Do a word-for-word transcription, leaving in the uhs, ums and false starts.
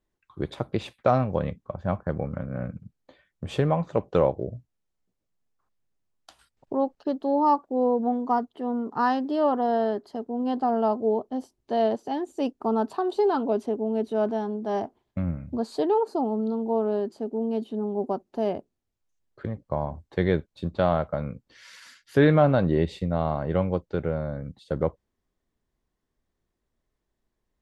그게 찾기 쉽다는 거니까 생각해보면은 좀 실망스럽더라고. 그렇기도 하고 뭔가 좀 아이디어를 제공해달라고 했을 때 센스 있거나 참신한 걸 제공해줘야 되는데 음, 뭔가 실용성 없는 거를 제공해주는 것 같아. 그니까 되게 진짜 약간 쓸만한 예시나 이런 것들은 진짜 몇